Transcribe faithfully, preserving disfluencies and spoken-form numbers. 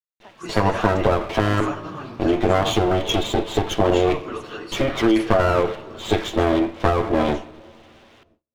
cell phone dot com, and you can also reach us at six one eight, two three five, six nine five nine.